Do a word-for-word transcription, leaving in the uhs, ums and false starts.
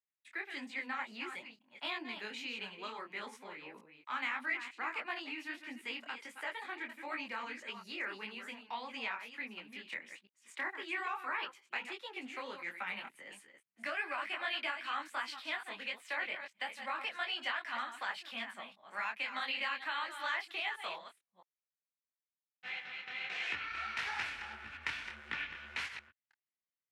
subscriptions you're not using, and negotiating lower bills for you. On average, Rocket Money users can save up to seven hundred forty dollars a year when using all the app's premium features. Start the year off right by taking control of your finances. Go to rocketmoney.com slash cancel to get started. That's rocketmoney.com slash cancel. rocketmoney.com slash cancel.